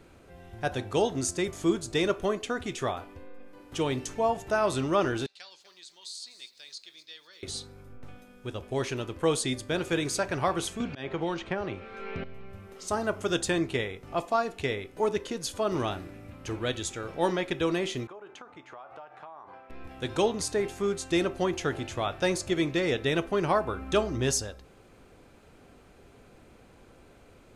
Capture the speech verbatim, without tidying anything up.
at the Golden State Foods Dana Point Turkey Trot. Join twelve thousand runners at California's most scenic Thanksgiving Day race, with a portion of the proceeds benefiting Second Harvest Food Bank of Orange County. Sign up for the ten K, a five K, or the Kids Fun Run. To register or make a donation, go to turkey trot dot com. The Golden State Foods Dana Point Turkey Trot, Thanksgiving Day at Dana Point Harbor. Don't miss it.